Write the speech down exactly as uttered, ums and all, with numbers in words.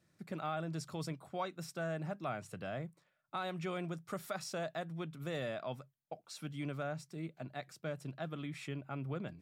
Island is causing quite the stir in headlines today. I am joined with Professor Edward Veer of Oxford University, an expert in evolution and women.